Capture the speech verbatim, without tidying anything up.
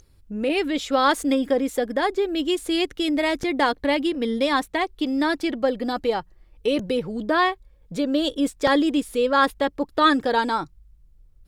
में विश्वास नेईं करी सकदा जे मिगी सेह्त केंदरै च डाक्टरै गी मिलने आस्तै किन्ना चिर बलगना पेआ! एह् बेहूदा ऐ जे में इस चाल्ली दी सेवा आस्तै भुगतान करा ना आं।